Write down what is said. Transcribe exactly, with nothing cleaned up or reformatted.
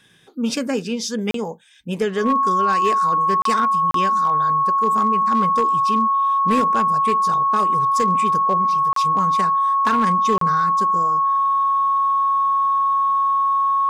你现在已经是没有你的人格了也好，你的家庭也好了，你的各方面他们都已经没有办法去找到有证据的攻击的情况下，当然就拿这个